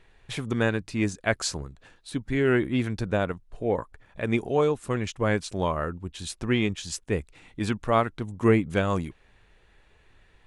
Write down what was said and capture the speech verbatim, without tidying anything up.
The flesh of the manatee is excellent, superior even to that of pork, and the oil furnished by its lard, which is three inches thick, is a product of great value.